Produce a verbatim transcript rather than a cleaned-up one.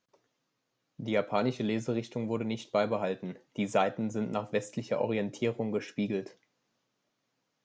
Die japanische Leserichtung wurde nicht beibehalten, die Seiten sind nach westlicher Orientierung gespiegelt.